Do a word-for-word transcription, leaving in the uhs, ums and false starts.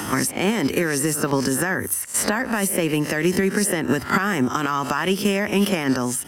bars, and irresistible desserts. Start by saving thirty-three percent with Prime on all body care and candles.